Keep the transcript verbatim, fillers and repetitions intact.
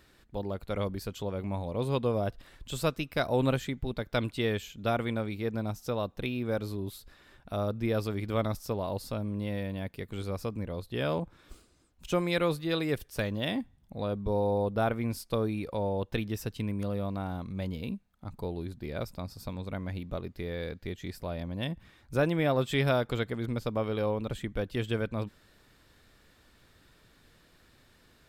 podľa ktorého by sa človek mohol rozhodovať. Čo sa týka ownershipu, tak tam tiež Darwinových jedenásť celá tri versus uh, Diazových dvanásť celá osem nie je nejaký akože zásadný rozdiel. V čom je rozdiel je v cene, lebo Darwin stojí o tri desatiny milióna menej ako Luis Diaz, tam sa samozrejme hýbali tie, tie čísla jemne. Za nimi ale číha, akože keby sme sa bavili o ownershipe, tiež devätnásť